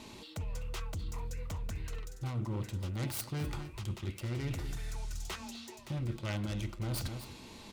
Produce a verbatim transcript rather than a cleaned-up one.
Now go to the next clip, duplicate it, and apply Magic Mask.